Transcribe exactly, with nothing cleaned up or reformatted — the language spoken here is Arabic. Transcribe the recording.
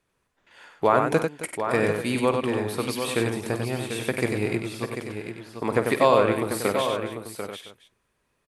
وعندك آه في برضه سب سبيشاليتي تانية مش فاكر هي ايه بالظبط. هما كان في اه ريكونستراكشن.